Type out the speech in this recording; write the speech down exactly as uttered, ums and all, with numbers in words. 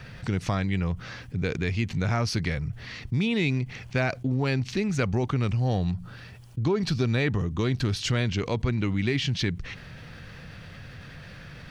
going to find, you know, the, the heat in the house again. Meaning that when things are broken at home, going to the neighbor, going to a stranger, open the relationship,